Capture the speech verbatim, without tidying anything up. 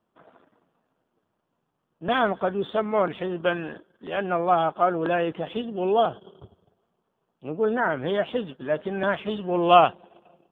نعم قد يسمون حزبا لأن الله قال أولئك حزب الله، نقول نعم هي حزب لكنها حزب الله